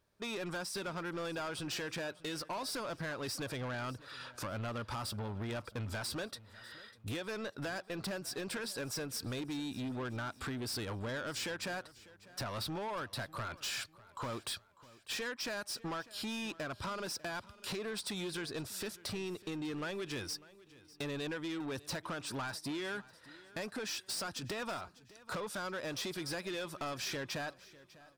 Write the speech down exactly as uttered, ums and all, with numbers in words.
invested one hundred million dollars in ShareChat is also apparently sniffing around for another possible re-up investment. Given that intense interest, and since maybe you were not previously aware of ShareChat, tell us more, TechCrunch. Quote, ShareChat's marquee and eponymous app caters to users in fifteen Indian languages. In an interview with TechCrunch last year, Ankush Sachdeva, co-founder and chief executive of ShareChat,